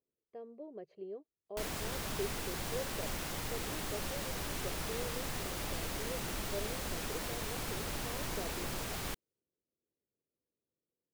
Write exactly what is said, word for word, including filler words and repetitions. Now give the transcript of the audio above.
तंबू मछलियों और आग फिश को छोड़कर सभी बचे हुए वस्तुओं में